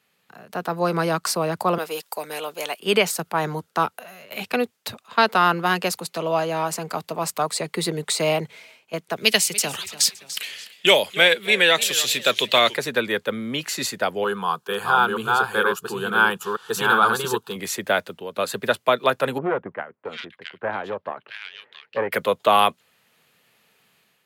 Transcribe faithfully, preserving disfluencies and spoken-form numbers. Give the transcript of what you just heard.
tätä voimajaksoa ja kolme viikkoa meillä on vielä edessäpäin, mutta ehkä nyt haetaan vähän keskustelua ja sen kautta vastauksia kysymykseen, että mitä sitten seuraavaksi? Joo, me viime jaksossa sitä tota, käsiteltiin, että miksi sitä voimaa tehdään, mihin se perustuu ja näin. Ja siinä vähän sivuttiinkin sitä, että tuota, se pitäisi laittaa niinku hyötykäyttöön sitten, kun tehdään jotakin. Eli tota,